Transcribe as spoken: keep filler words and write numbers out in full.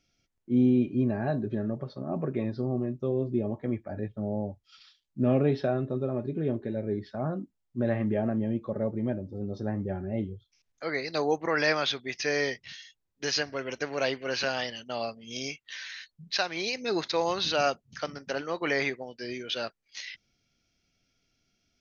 Y, y nada, al final no pasó nada porque en esos momentos, digamos que mis padres no, no revisaban tanto la matrícula y aunque la revisaban, me las enviaban a mí a mi correo primero, entonces no se las enviaban a ellos. Ok, no hubo problema, supiste desenvolverte por ahí por esa vaina. No, a mí, o sea, a mí me gustó, o sea, cuando entré al nuevo colegio, como te digo, o sea,